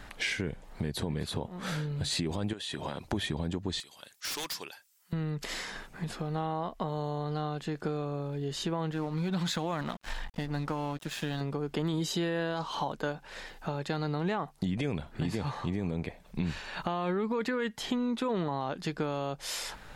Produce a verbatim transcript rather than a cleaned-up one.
是，没错没错、嗯、喜欢就喜欢，不喜欢就不喜欢，说出来。嗯，没错。那呃，那这个也希望这我们乐动首尔呢，也能够就是能够给你一些好的呃这样的能量。一定的，一定一定能给。嗯啊、呃，如果这位听众啊，这个